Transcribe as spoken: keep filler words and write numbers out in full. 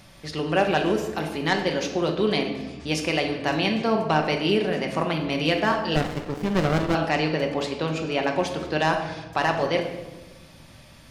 Vislumbrar la luz al final del oscuro túnel, y es que el ayuntamiento va a pedir de forma inmediata la ejecución del aval bancario que depositó en su día la constructora para poder